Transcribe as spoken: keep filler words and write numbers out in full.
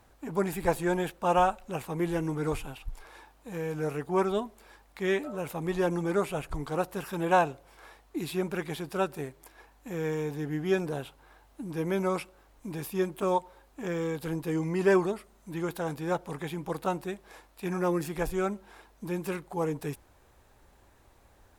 eh, bonificaciones para las familias numerosas. Eh, les recuerdo que las familias numerosas con carácter general y siempre que se trate eh, de viviendas de menos de ciento treinta y un mil euros, digo esta cantidad porque es importante, tiene una bonificación de entre el cuarenta y cinco